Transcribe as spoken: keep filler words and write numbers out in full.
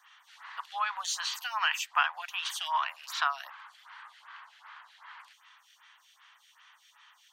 The boy was astonished by what he saw inside.